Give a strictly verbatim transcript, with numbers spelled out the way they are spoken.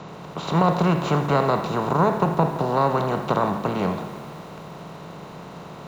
смотреть чемпионат европы по плаванию трамплин